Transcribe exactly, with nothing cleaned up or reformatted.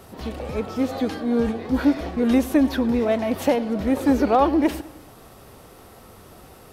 At least you, you, you listen to me when I tell you this is wrong. This